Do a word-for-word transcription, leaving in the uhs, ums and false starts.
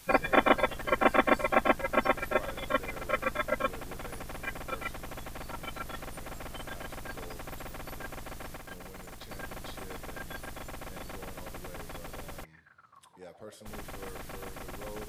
Personally, for, for the road